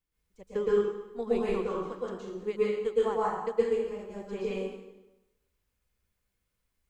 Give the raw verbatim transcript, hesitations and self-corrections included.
Trật tự, mô hình tổ chức quần chúng huyện tự quản được hình thành theo chế.